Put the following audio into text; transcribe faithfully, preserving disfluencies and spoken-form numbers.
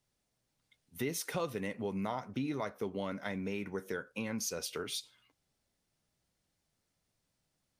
This covenant will not be like the one I made with their ancestors.